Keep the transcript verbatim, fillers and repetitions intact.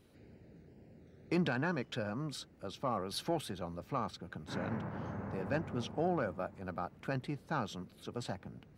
In dynamic terms, as far as forces on the flask are concerned, the event was all over in about twenty thousandths of a second.